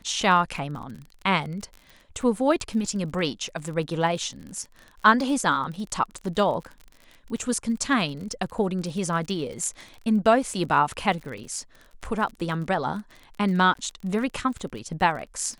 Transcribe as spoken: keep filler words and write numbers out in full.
Shah came on and, to avoid committing a breach of the regulations, under his arm he tucked the dog, which was contained, according to his ideas, in both the above categories, put up the umbrella and marched very comfortably to barracks.